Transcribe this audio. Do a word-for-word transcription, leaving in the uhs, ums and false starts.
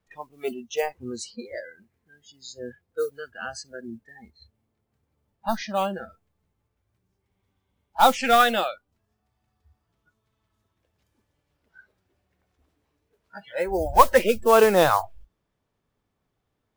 complimented Jack and was here, and you know, she's uh, building up to ask about any dates. How should I know? How should I know? Okay, well, what the heck do I do now?